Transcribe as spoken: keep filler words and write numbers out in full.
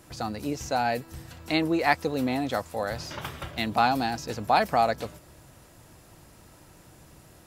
on the east side, and we actively manage our forests, and biomass is a byproduct of